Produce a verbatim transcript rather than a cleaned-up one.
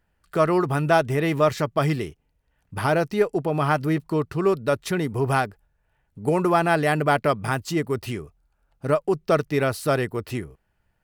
करोडभन्दा धेरै वर्ष पहिले भारतीय उपमहाद्वीपको ठुलो दक्षिणी भूभाग गोन्डवाना ल्यान्डबाट भाँचिएको थियो र उत्तरतिर सरेको थियो।